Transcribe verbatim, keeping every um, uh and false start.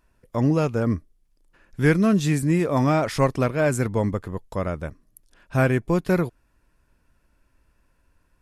Аңладым. Вернон Жизни аңа шортларга әзер бомба кебек карады. Harry Potter